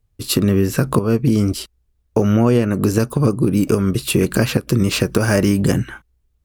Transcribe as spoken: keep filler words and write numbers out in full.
Bicu nibiza kuba bingi. Omwanya niguza kuba guri omu bicweka ashatu n'eishatu ahari igana.